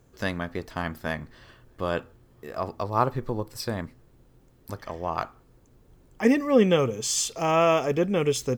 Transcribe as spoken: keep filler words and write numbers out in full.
thing, might be a time thing, but a, a lot of people look the same. Like, a lot. I didn't really notice. Uh, I did notice that